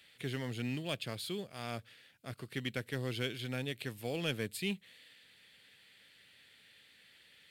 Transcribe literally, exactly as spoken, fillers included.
keďže mám že nula času a ako keby takého, že, že na nejaké voľné veci